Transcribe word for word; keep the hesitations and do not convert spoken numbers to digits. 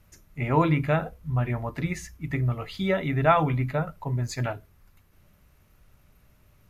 Eólica, mareomotriz y tecnología hidráulica convencional.